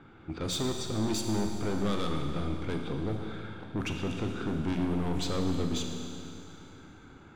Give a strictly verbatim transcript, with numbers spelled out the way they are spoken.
Tasovac, a mi smo pre dva dana, dan pre toga, u četvrtak bili u Novom Sadu da bismo